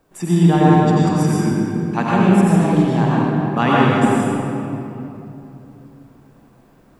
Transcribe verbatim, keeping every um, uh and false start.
ツリーライン直通高根塚行きが参ります。